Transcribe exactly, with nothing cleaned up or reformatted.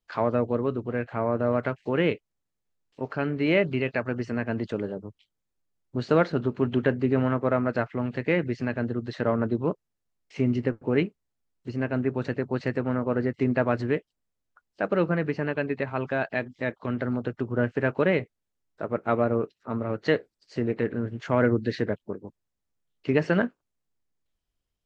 খাওয়া দাওয়া করবো, দুপুরের খাওয়া দাওয়াটা করে ওখান দিয়ে ডিরেক্ট আমরা বিছনাকান্দি চলে যাব। বুঝতে পারছো? দুপুর দুটার দিকে মনে করো আমরা জাফলং থেকে বিছনাকান্দির উদ্দেশ্যে রওনা দিব, সিএনজিতে করেই। বিছনাকান্দি পৌঁছাতে পৌঁছাতে মনে করো যে তিনটা বাজবে। তারপর ওখানে বিছনাকান্দিতে হালকা এক এক ঘন্টার মতো একটু ঘোরাফেরা করে তারপর আবারও আমরা হচ্ছে সিলেটের উম, শহরের উদ্দেশ্যে ব্যাক করব। ঠিক আছে না?